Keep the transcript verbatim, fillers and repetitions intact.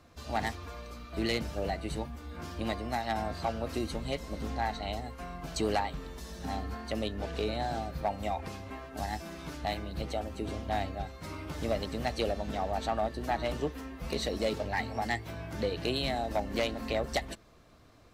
các bạn ha, chui lên rồi lại chui xuống. Nhưng mà chúng ta không có chui xuống hết mà chúng ta sẽ chui lại à, cho mình một cái vòng nhỏ các bạn ha. Đây mình sẽ cho nó chui xuống đây rồi. Như vậy thì chúng ta chui lại vòng nhỏ và sau đó chúng ta sẽ rút cái sợi dây còn lại các bạn ha, để cái vòng dây nó kéo chặt